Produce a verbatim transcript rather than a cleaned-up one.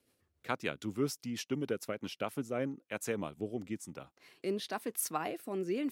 Katja, du wirst die Stimme der zweiten Staffel sein. Erzähl mal, worum geht's denn da? In Staffel zwei von Seelenverliebt